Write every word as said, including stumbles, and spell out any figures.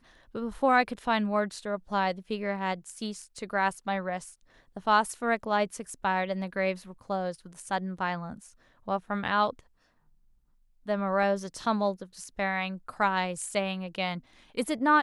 but before I could find words to reply, the figure had ceased to grasp my wrist. The phosphoric lights expired, and the graves were closed with sudden violence, while from out them arose a tumult of despairing cries, saying again, "Is it not